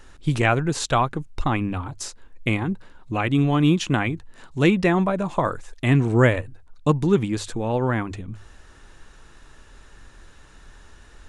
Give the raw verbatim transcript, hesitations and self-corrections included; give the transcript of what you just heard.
he gathered a stalk of pine knots, and, lighting one each night, lay down by the hearth and read, oblivious to all around him.